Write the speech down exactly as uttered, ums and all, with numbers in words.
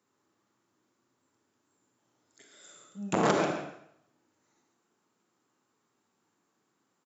дура